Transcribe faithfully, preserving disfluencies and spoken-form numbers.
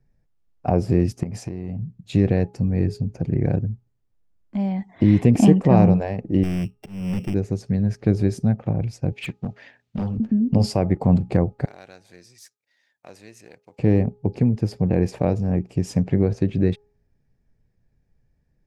Às vezes tem que ser direto mesmo, tá ligado? É, E tem que é, ser claro, então. né? E tem muitas dessas minas que às vezes não é claro, sabe? Tipo, não, Uhum, não sabe quando quer o cara, às vezes. Às vezes é porque o que muitas mulheres fazem é que sempre gostam de deixar